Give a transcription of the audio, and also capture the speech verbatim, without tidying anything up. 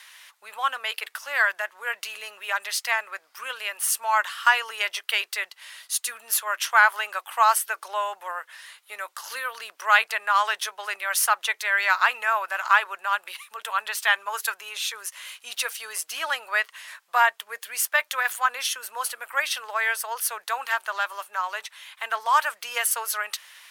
We want to make it clear that we're dealing, we understand, with brilliant, smart, highly educated students who are traveling across the globe or, you know, clearly bright and knowledgeable in your subject area. I know that I would not be able to understand most of the issues each of you is dealing with, but with respect to F one issues, most immigration lawyers also don't have the level of knowledge, and a lot of D S Os are in